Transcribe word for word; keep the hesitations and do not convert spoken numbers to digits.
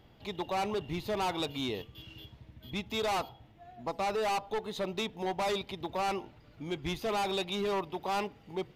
की दुकान में भीषण आग लगी है। बीती रात बता दें आपको कि संदीप मोबाइल की दुकान में भीषण आग लगी है और दुकान में